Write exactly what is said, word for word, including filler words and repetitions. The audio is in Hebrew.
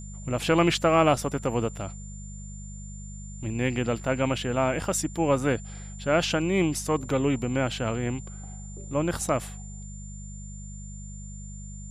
ולאפשר למשטרה לעשות את עבודתה. מנגד עלתה גם השאלה איך הסיפור הזה, שהיה שנים סוד גלוי במאה שערים, לא נחשף.